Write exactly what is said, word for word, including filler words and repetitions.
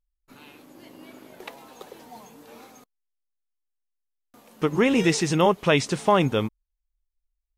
But really this is an odd place to find them.